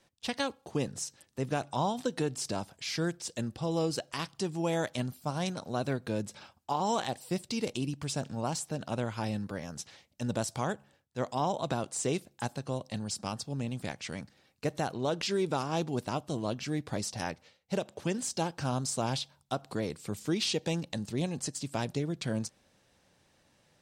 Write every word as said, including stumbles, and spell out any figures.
Check out Quince. They've got all the good stuff, shirts and polos, activewear, and fine leather goods, all at fifty to eighty percent less than other high-end brands. And the best part? They're all about safe, ethical, and responsible manufacturing. Get that luxury vibe without the luxury price tag. Hit up quince.com slash upgrade for free shipping and three sixty-five day returns.